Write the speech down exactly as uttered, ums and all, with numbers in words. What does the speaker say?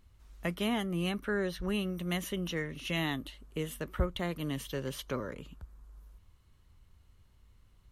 Again, the Emperor's winged messenger, Jant, is the protagonist of the story.